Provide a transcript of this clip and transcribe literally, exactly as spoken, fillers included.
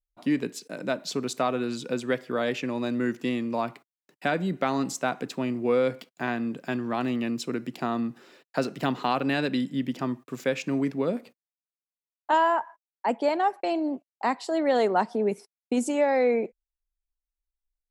you that's uh, that sort of started as, as recreational and then moved in, like how have you balanced that between work and and running and sort of become, has it become harder now that be, you become professional with work? Uh, again, I've been actually really lucky with physio.